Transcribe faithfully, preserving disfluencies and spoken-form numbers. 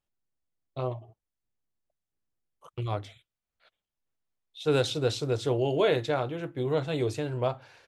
嗯，很好吃。是的，是的，是的，是我我也这样，就是比如说像有些什么